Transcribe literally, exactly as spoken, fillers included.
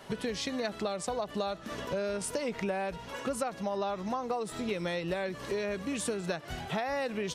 bütün şirniyyatlar, salatlar, e, steykler, kızartmalar, mangal üstü yeməklər, e, bir sözlə hər bir